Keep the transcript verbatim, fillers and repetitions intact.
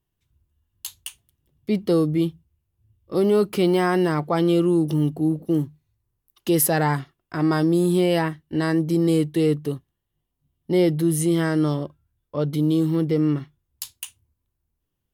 Peter Obi, onye okenye a na-akwanyere ùgwù nke ukwuu, kesara amamihe ya na ndị na-eto eto, na-eduzi ha n'ọdịnihu dị mma.